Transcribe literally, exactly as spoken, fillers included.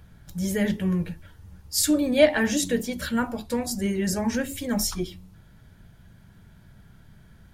disais-je donc, soulignait à juste titre l'importance des enjeux financiers.